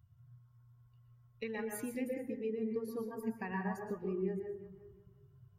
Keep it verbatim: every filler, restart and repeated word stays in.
El ábside se divide en dos zonas separadas por líneas de